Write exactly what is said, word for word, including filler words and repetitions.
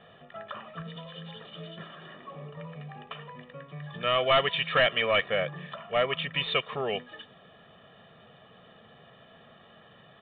No, why would you trap me like that? Why would you be so cruel?